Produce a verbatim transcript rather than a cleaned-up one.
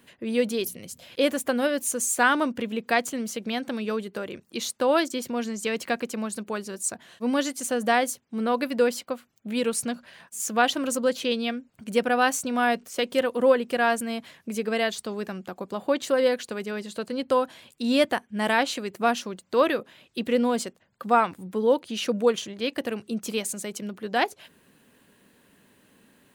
в ее деятельность. И это становится самым привлекательным сегментом ее аудитории. И что здесь можно сделать, как этим можно пользоваться? Вы можете создать много видосиков вирусных с вашим разоблачением, где про вас снимают всякие ролики разные, где говорят, что вы там такой плохой человек, что вы делаете что-то не то. И это наращивает вашу аудиторию и приносит к вам в блог еще больше людей, которым интересно за этим наблюдать.